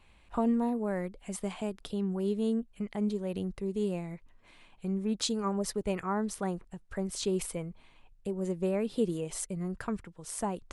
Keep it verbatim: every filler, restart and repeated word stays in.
"'Pon my word," as the head came waving and undulating through the air, and reaching almost within arm's length of Prince Jason, it was a very hideous and uncomfortable sight.